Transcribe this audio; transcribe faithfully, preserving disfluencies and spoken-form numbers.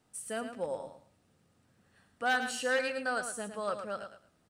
simple. But I'm sure even though it's simple, it pro